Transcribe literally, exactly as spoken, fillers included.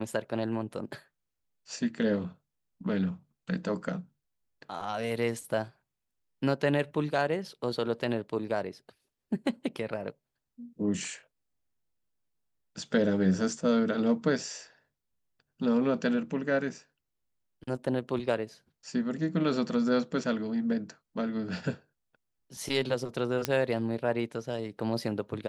estar con el montón. Sí, creo. Bueno, te toca. A ver esta. ¿No tener pulgares o solo tener pulgares? Qué raro. Ush, espérame, esa está dura. No, pues, no, no tener pulgares. No tener pulgares. Sí, porque con los otros dedos, pues algo me invento. Algo. Sí, los otros dedos se verían muy raritos ahí como siendo